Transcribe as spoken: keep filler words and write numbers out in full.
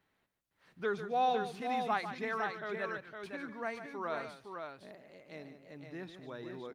There's walled cities like Jericho that are too great for us. And, and this way looks